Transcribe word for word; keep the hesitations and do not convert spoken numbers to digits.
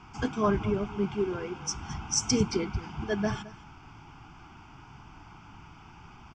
Authority of Meteorites stated that the